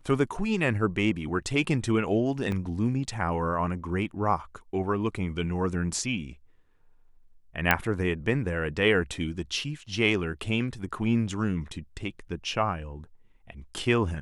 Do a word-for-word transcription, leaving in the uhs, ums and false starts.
So the queen and her baby were taken to an old and gloomy tower on a great rock overlooking the northern sea. And after they had been there a day or two, the chief jailer came to the queen's room to take the child and kill him.